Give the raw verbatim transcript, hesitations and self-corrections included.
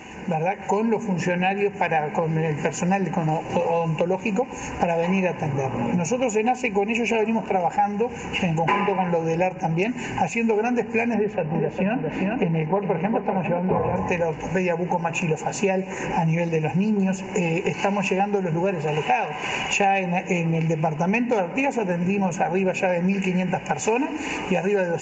¿verdad?, con los funcionarios, para, con el personal odontológico para venir a atender. Nosotros en ACE con ellos ya venimos trabajando, en conjunto con los del A R también, haciendo grandes planes de saturación, en el cual, por ejemplo, estamos llevando adelante la ortopedia bucomaxilofacial a nivel de los niños, eh, estamos llegando a los lugares alejados. Ya en, en el departamento de Artigas atendimos arriba ya de mil quinientas personas y arriba de